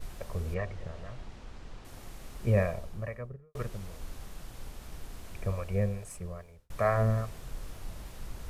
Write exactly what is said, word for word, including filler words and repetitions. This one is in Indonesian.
kuliah di sana. Ya, mereka berdua bertemu. Kemudian si wanita